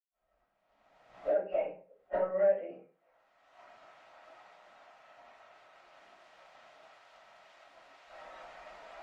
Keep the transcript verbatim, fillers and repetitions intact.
Okay, I'm ready.